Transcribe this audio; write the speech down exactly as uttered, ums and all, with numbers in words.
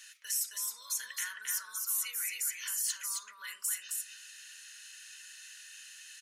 The Swallows and Amazons series has strong links